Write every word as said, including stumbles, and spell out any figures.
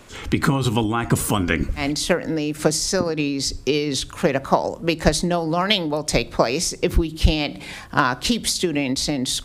because of a lack of funding. And certainly facilities is critical, because no learning will take place if we can't uh, keep students in school.